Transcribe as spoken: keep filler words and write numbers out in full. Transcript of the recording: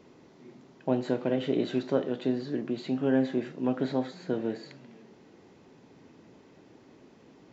once your connection is restored your traces will be synchronised with Microsoft's servers